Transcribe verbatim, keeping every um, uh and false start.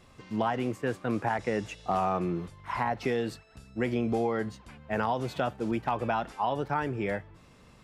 lighting system package, um, hatches, rigging boards, and all the stuff that we talk about all the time here.